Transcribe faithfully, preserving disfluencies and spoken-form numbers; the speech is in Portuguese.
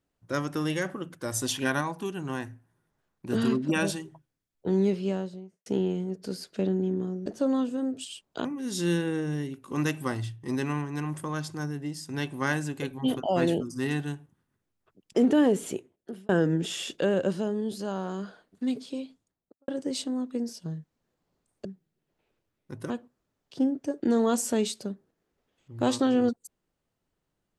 Estava-te a ligar porque está-se a chegar à altura, não é? Da Ai, tua pá, viagem. a minha viagem, sim, eu estou super animada. Então nós vamos. Ah, Então, mas eh, e onde é que vais? Ainda não, ainda não me falaste nada disso. Onde é que vais? O que é que vão fa- vais olha, fazer? então é assim, vamos, ah, vamos a. Como é que é? Agora deixa-me lá pensar. À Então, quinta? Não, à sexta. Eu acho que nós vamos.